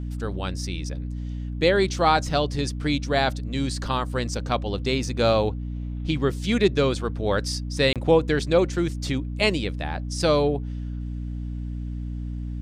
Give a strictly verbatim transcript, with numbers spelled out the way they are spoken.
after one season. Barry Trotz held his pre-draft news conference a couple of days ago. He refuted those reports, saying, quote, "There's no truth to any of that." So